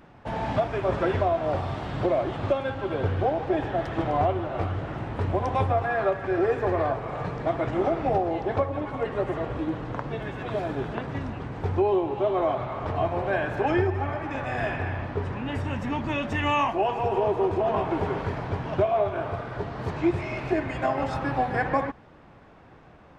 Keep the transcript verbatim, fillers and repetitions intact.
なんて言いますか、今あのほらインターネットでホームページなんていうのがあるじゃないですか。この方ね、だって平素からなんか日本も原爆持つべきだとかって言ってる人じゃないですか。そうだからあのね、そういう絡みでね、そんな人は地獄へ落ちろ。そうそうそうそうそうなんですよ。だからね、月にいて見直しても原爆